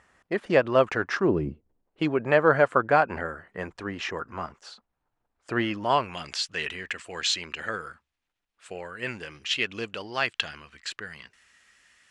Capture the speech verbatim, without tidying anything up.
If he had loved her truly, he would never have forgotten her in three short months. Three long months they had heretofore seemed to her, for in them she had lived a lifetime of experience.